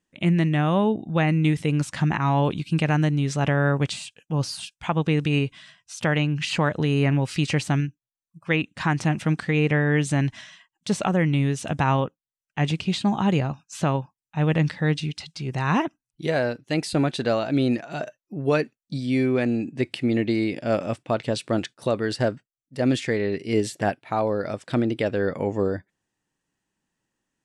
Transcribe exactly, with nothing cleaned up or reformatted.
in the know when new things come out. You can get on the newsletter, which will probably be starting shortly, and will feature some great content from creators and just other news about educational audio. So I would encourage you to do that. Yeah. Thanks so much, Adela. I mean, uh, what you and the community uh, of Podcast Brunch Clubbers have demonstrated is that power of coming together over